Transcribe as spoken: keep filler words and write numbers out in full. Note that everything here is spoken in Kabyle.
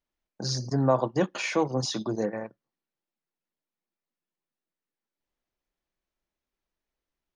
Zedmeɣ-d iqeccuḍen seg udrar.